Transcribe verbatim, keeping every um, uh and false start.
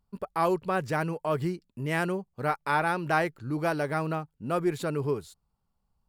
Camp आउटमा जानुअघि न्यानो र आरामदायक लुगा लगाउन नबिर्सनुहोस्।